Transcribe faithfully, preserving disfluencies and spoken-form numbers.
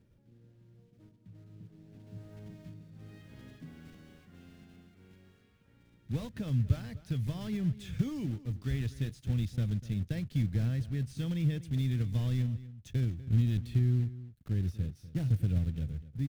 Welcome back to Volume two of Greatest Hits twenty seventeen. Thank you, guys. We had so many hits, we needed a Volume two. We needed two Greatest Hits yeah. to fit it all together. The,